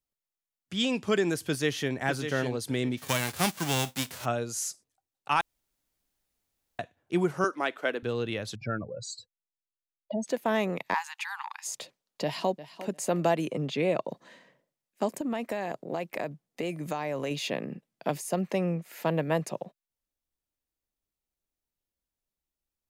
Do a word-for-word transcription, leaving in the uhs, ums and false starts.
being put in this position as position. a journalist made me quite uncomfortable because I it would hurt my credibility as a journalist. Testifying as a journalist to help put somebody in jail felt to Micah like a big violation of something fundamental.